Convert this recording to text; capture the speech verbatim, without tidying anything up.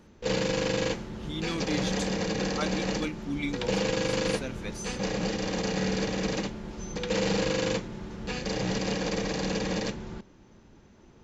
He noticed the unequal cooling of its surface.